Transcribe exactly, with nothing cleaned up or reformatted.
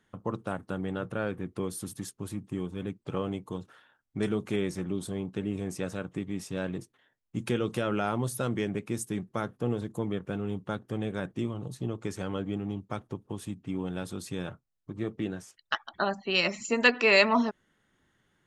aportar también a través de todos estos dispositivos electrónicos, de lo que es el uso de inteligencias artificiales y que lo que hablábamos también de que este impacto no se convierta en un impacto negativo, ¿no? Sino que sea más bien un impacto positivo en la sociedad. ¿Tú qué opinas? Así es, siento que debemos